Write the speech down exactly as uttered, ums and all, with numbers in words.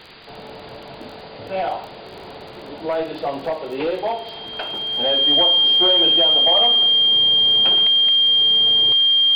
Now, lay this on top of the airbox, and as you watch the streamers down the bottom,